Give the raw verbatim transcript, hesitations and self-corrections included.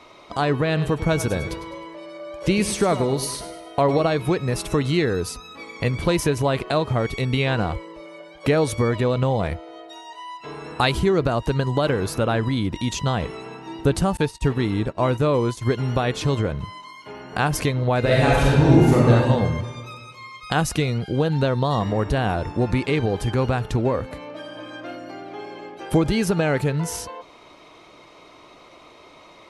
I ran for president. These struggles are what I've witnessed for years in places like Elkhart, Indiana, Galesburg, Illinois. I hear about them in letters that I read each night. The toughest to read are those written by children, asking why they have to move from their home, asking when their mom or dad will be able to go back to work. For these Americans,